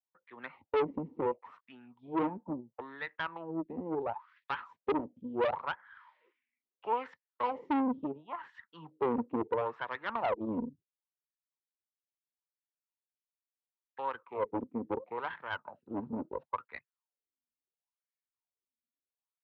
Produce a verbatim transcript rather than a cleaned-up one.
porque una especie se extinguía completamente de la faz de la Tierra, ¿qué especie elegirías y por qué? Pero desarrollámela bien. ¿Por qué? ¿Por qué? ¿Por qué las ratas? Las ratas, ¿por qué?